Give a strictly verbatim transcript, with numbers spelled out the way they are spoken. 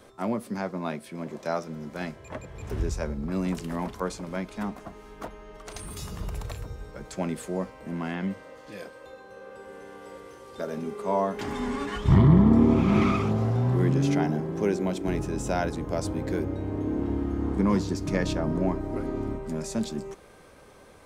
I went from having like a few hundred thousand in the bank to just having millions in your own personal bank account. At twenty-four in Miami. Yeah. Got a new car. We were just trying to put as much money to the side as we possibly could. We can always just cash out more. Right. You know, essentially